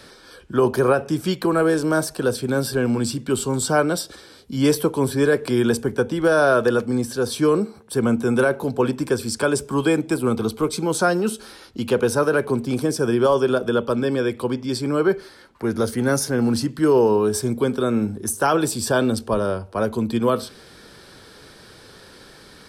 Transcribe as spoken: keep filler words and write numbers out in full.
lo que ratifica una vez más que las finanzas en el municipio son sanas, y esto considera que la expectativa de la administración se mantendrá con políticas fiscales prudentes durante los próximos años, y que a pesar de la contingencia derivada de la, de la pandemia de COVID diecinueve, pues las finanzas en el municipio se encuentran estables y sanas para, para continuar.